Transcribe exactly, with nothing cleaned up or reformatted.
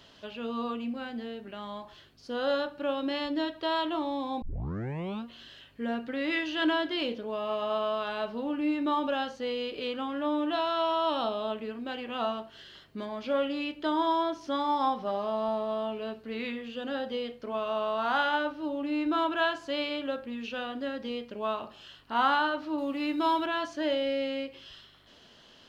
Joli moine blanc se promène à l'ombre. Le plus jeune des trois a voulu m'embrasser et l'on l'on la l'urmarira. Mon joli temps s'en va. Le plus jeune des trois a voulu m'embrasser. Le plus jeune des trois a voulu m'embrasser.